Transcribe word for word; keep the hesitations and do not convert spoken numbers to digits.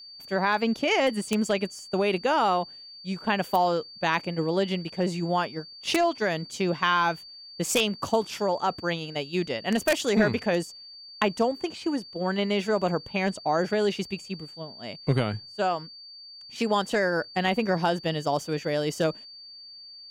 after having kids, it seems like it's the way to go. You kind of fall back into religion because you want your children to have the same cultural upbringing that you did. And especially her, hmm. because I don't think she was born in Israel, but her parents are Israeli. She speaks Hebrew fluently. Okay. So she wants her, and I think her husband is also Israeli. So